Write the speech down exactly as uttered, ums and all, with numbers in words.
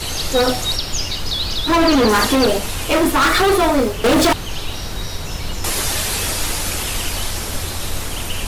How do you like it? It was like I was only